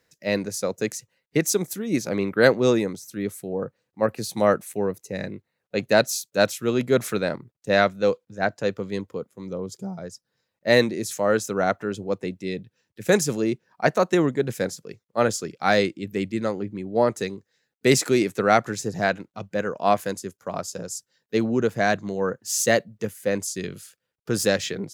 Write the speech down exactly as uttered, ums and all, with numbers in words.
and the Celtics hit some threes. I mean, Grant Williams, three of four. Marcus Smart, four of ten. Like, that's that's really good for them to have the, that type of input from those guys. And as far as the Raptors, what they did defensively, I thought they were good defensively. Honestly, I they did not leave me wanting. Basically, if the Raptors had had a better offensive process, they would have had more set defensive possessions